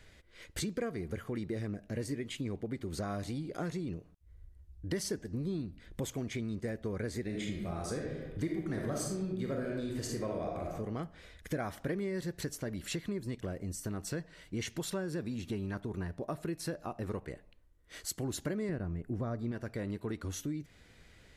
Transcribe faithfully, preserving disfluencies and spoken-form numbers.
Přípravy vrcholí během rezidenčního pobytu v září a říjnu. Deset dní po skončení této rezidenční fáze vypukne vlastní divadelní festivalová platforma, která v premiéře představí všechny vzniklé inscenace, jež posléze vyjíždějí na turné po Africe a Evropě. Spolu s premiérami uvádíme také několik hostujících